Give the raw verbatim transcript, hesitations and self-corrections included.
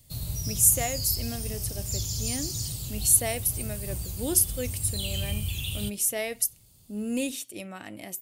mich selbst immer wieder zu reflektieren, mich selbst immer wieder bewusst zurückzunehmen und mich selbst nicht immer an erster